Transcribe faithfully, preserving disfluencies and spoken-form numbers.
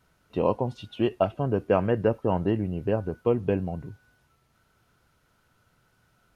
été reconstitué afin de permettre d'appréhender l'univers de Paul Belmondo.